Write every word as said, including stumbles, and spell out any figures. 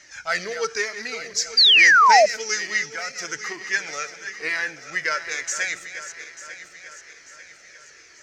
I know what that means. And thankfully we got to the Cook Inlet and we got back safe.